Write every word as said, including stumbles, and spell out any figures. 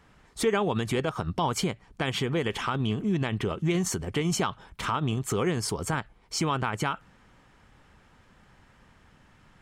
虽然我们觉得很抱歉，但是为了查明遇难者冤死的真相，查明责任所在，希望大家